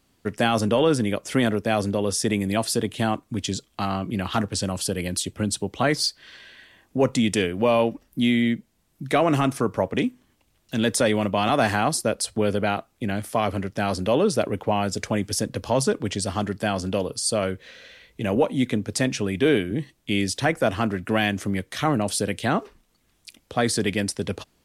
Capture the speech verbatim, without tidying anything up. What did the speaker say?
one hundred thousand dollars and you got three hundred thousand dollars sitting in the offset account, which is um, you know one hundred percent offset against your principal place. What do you do? Well, you go and hunt for a property, and let's say you want to buy another house that's worth about you know five hundred thousand dollars. That requires a twenty percent deposit, which is one hundred thousand dollars. So, you know what you can potentially do is take that one hundred grand from your current offset account, place it against the deposit